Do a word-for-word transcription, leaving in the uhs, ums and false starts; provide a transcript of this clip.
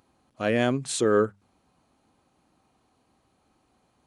I am, sir.